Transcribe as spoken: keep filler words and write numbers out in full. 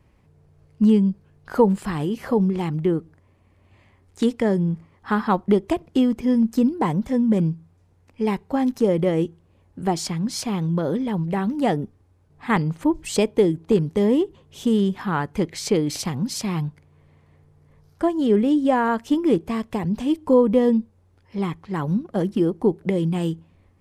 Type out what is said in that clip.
Nhưng không phải không làm được. Chỉ cần họ học được cách yêu thương chính bản thân mình, lạc quan chờ đợi và sẵn sàng mở lòng đón nhận, hạnh phúc sẽ tự tìm tới khi họ thực sự sẵn sàng. Có nhiều lý do khiến người ta cảm thấy cô đơn, lạc lõng ở giữa cuộc đời này,